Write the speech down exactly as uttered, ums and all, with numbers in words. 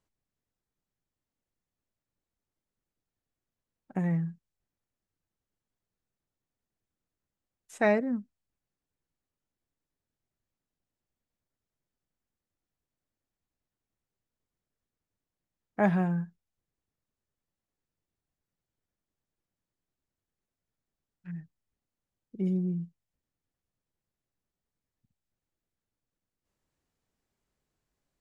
É. Sério? Aham. E,